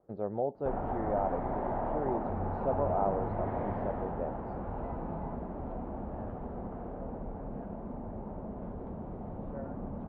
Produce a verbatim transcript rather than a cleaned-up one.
are multi-periodic with periods from several hours up to several days.